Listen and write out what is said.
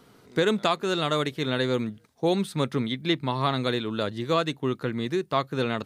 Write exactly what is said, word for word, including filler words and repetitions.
பெரும் தாக்குதல் நடவடிக்கைகள் நடைபெறும் ஹோம்ஸ் மற்றும் இட்லிப் மாகாணங்களில் உள்ள ஜிகாதி குழுக்கள் மீது தாக்குதல் நடத்த